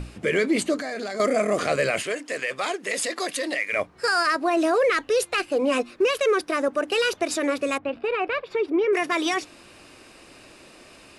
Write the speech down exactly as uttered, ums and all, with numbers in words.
Pero he visto caer la gorra roja de la suerte de Bart de ese coche negro. Oh, abuelo, una pista genial. Me has demostrado por qué las personas de la tercera edad sois miembros valiosos.